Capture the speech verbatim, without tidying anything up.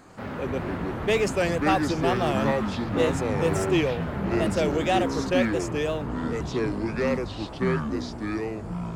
The biggest thing that pops in my mind is it's steel. And so we got to protect the steel. And so we got to protect the steel.